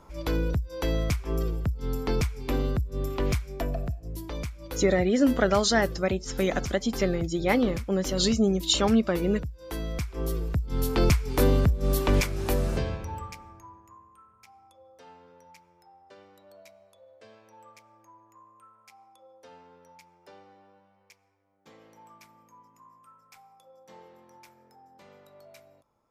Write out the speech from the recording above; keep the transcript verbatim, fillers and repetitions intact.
Терроризм продолжает творить свои отвратительные деяния, унося жизни ни в чем не повинных.